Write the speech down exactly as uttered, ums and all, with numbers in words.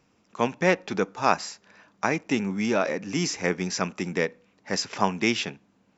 Compared to the past, I think we are at least having something that has a foundation